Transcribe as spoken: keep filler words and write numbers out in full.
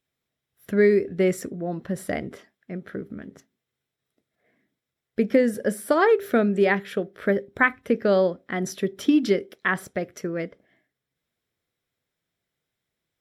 through this one percent improvement. Because aside from the actual pr- practical and strategic aspect to it,